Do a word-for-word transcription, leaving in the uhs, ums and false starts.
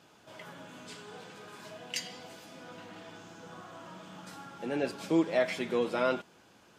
And then this boot actually goes on.